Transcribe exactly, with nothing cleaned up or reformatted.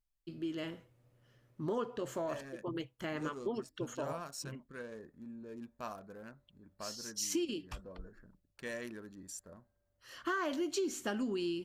molto forte Eh, come tema, credo molto distruggerà forte. sempre il, il padre, il padre di Sì. Adolescent, che è il regista. Ah, è il regista lui?